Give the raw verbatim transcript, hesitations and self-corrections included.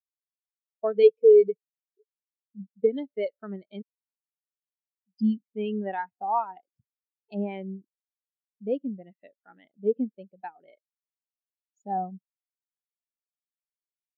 or they could benefit from an deep thing that I thought, and they can benefit from it. They can think about it. So